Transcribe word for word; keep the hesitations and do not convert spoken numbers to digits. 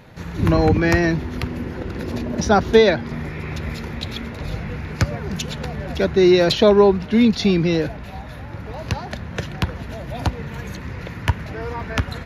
No, man. It's not fair. Got the uh, showroom dream team here.